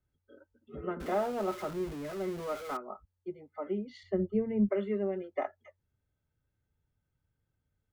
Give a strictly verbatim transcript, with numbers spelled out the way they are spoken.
L'entrada de la família l'enlluernava i, d'infeliç, sentia una impressió de vanitat.